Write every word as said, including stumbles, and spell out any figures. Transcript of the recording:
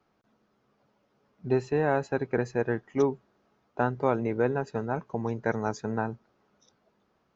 Desea hacer crecer el club, tanto al nivel nacional como internacional.